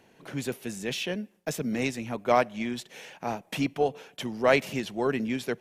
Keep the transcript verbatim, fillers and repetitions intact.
who's a physician. That's amazing how God used uh, people to write his word and use their